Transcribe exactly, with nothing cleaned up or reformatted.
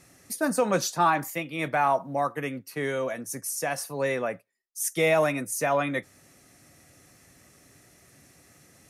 You spend so much time thinking about marketing to and successfully like scaling and selling to